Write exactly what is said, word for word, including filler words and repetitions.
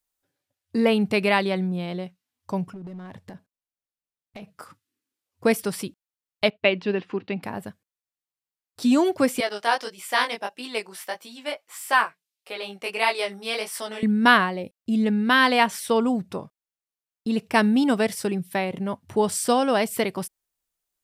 Le integrali al miele, conclude Marta. Ecco, questo sì, è peggio del furto in casa. Chiunque sia dotato di sane papille gustative sa che le integrali al miele sono il male, il male assoluto. Il cammino verso l'inferno può solo essere costruito